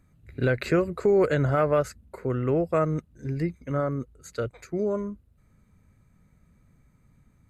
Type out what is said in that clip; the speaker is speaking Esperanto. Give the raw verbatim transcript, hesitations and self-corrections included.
La kirko enhavas koloran lignan statuon.